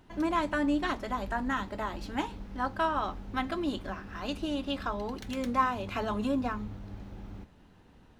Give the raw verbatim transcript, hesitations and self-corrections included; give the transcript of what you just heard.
ไม่ได้ตอนนี้ก็อาจจะได้ตอนหน้าก็ได้ใช่ไหมแล้วก็มันก็มีอีกหลายที่ที่เขายื่นได้ทันลองยื่นยัง